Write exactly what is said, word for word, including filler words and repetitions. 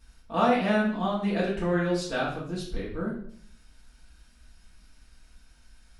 I am on the editorial staff of this paper.